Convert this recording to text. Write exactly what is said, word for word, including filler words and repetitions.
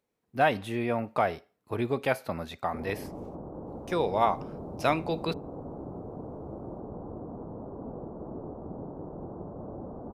だいじゅうよんかいゴリゴキャストの時間です。今日は残酷